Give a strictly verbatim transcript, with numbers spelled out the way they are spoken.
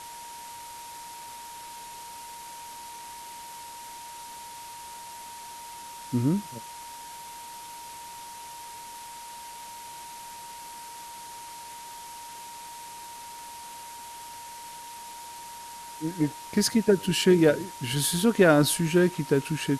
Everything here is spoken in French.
Mhm. Et- et Qu'est-ce qui t'a touché? Il y a- Je suis sûr qu'il y a un sujet qui t'a touché